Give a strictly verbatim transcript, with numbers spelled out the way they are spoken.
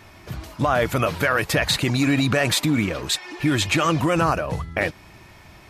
Live from the Veritex Community Bank Studios, here's John Granato and